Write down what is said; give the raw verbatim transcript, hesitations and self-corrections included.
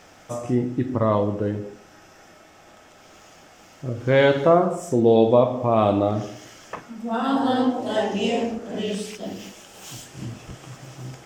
і правди. Гэта слова Пана. Слава Табе, Христе.